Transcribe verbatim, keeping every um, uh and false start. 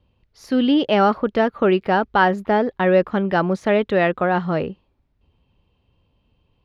চুলি এৱা সূতা খৰিকা পাঁচডাল আৰু এখন গামোছাৰে তৈয়াৰ কৰা হয়